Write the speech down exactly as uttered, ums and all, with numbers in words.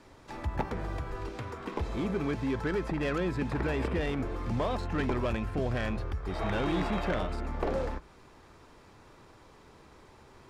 Even with the ability there is in today's game, mastering the running forehand is no easy task.